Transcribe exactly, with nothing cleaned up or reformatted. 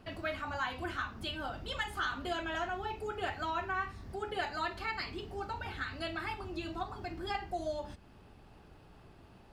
แต่กูไปทำอะไรกูถามจริงเหอะนี่มันสามเดือนมาแล้วนะเว้ยกูเดือดร้อนนะกูเดือดร้อนแค่ไหนที่กูต้องไปหาเงินมาให้มึงยืมเพราะมึงเป็นเพื่อนกู